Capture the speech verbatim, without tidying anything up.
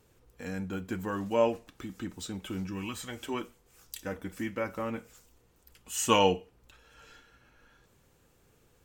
and uh, did very well. Pe- people seem to enjoy listening to it. Got good feedback on it. So,